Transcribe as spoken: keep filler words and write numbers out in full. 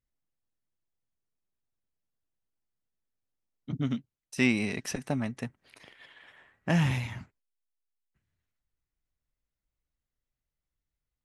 Sí, exactamente. Ay,